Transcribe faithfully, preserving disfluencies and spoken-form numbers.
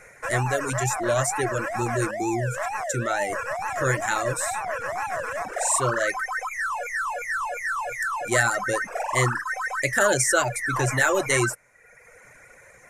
and then we just lost it when, when we moved to my current house. So, like, yeah, but, and it kind of sucks, because nowadays,